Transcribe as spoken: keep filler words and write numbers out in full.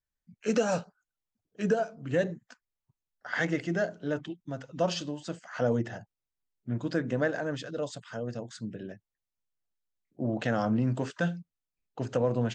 ايه ده؟ ايه ده بجد؟ حاجه كده لا ت... ما تقدرش توصف حلاوتها. من كتر الجمال انا مش قادر اوصف حلاوتها، اقسم بالله. وكانوا عاملين كفته. كفته برضو